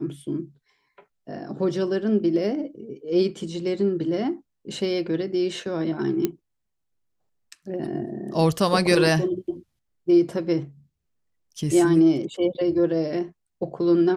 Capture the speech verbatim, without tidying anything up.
musun? E, hocaların bile, eğiticilerin bile şeye göre değişiyor yani. E, Ortama Okul göre değil tabii. kesinlikle. Yani şehre göre, okulun ne